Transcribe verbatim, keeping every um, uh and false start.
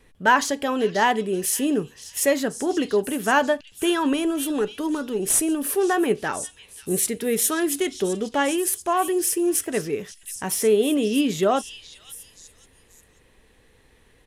Basta que a unidade de ensino, seja pública ou privada, tenha ao menos uma turma do ensino fundamental. Instituições de todo o país podem se inscrever. A C N I J